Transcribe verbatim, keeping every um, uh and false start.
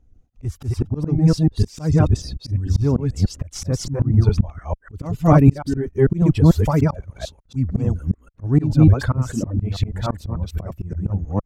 It's the willingness, decisiveness, and resilience that sets Marines apart. With our fighting spirit, we don't just fight out battles, we win them. Marines are constant our nation counts on to fight the unknown.